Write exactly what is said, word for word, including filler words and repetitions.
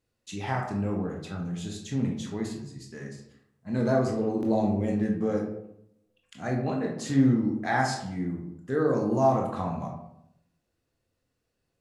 So you have to know where to turn. There's just too many choices these days. I know that was a little long-winded, but I wanted to ask you, there are a lot of combine